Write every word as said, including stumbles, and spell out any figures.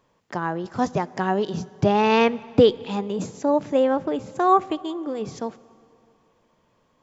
curry, cause their curry is damn thick and it's so flavorful. It's so freaking good. It's so